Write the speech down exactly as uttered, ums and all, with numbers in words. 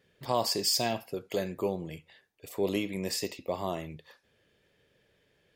It passes south of Glengormley before leaving the city behind.